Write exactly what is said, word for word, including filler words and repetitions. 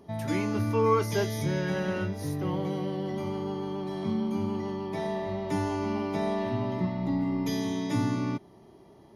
between the forest that's in stone.